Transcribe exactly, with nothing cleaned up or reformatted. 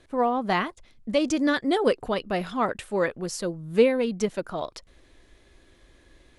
For all that, they did not know it quite by heart, for it was so very difficult.